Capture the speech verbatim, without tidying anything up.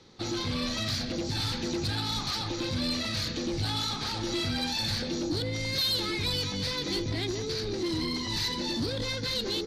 உன்னை அழைத்தது கண் உறவை